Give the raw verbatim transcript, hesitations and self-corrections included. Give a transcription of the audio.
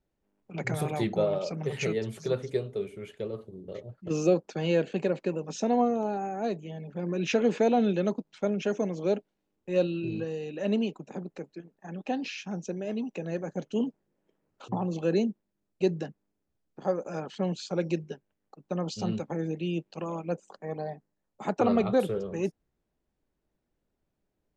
لكن انا لو شفت جوه نفس يبقى هي النبطشات المشكله فيك بالظبط. انت، مش مشكله في ال... بالظبط، ما هي الفكره في كده. بس انا ما عادي يعني، فاهم؟ اللي شاغل فعلا اللي انا كنت فعلا شايفه وانا صغير هي ال- مم. الانمي. كنت احب الكرتون يعني، ما كانش هنسميه انمي، كان هيبقى كرتون مم. واحنا صغيرين جدا. بحب افلام المسلسلات جدا. كنت انا بستمتع مم. بحاجه زي دي بطريقه لا تتخيلها يعني. وحتى انا لما العكس. كبرت بقيت